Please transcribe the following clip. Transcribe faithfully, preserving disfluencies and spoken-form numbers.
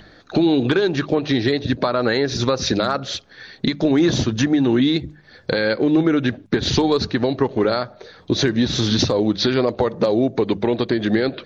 com um grande contingente de paranaenses vacinados e, com isso, diminuir é, o número de pessoas que vão procurar os serviços de saúde, seja na porta da U P A, do pronto atendimento,